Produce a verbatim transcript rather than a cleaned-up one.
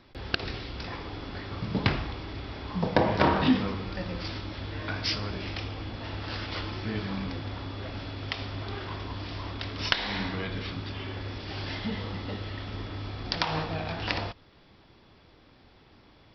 Very different.